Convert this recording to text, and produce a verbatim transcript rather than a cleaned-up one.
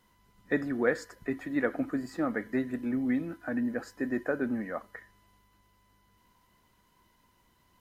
Eddie West étudie la composition avec David Lewin à l'université d'État de New York.